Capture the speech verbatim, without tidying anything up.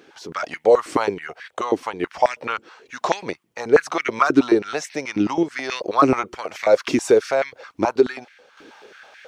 it's about your boyfriend, your girlfriend, your partner, you call me. And let's go to Madeleine, listening in Louisville, one hundred point five Kiss F M. Madeleine,